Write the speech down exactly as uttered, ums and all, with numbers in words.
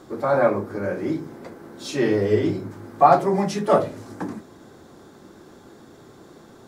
Executarea lucrării cei patru muncitori.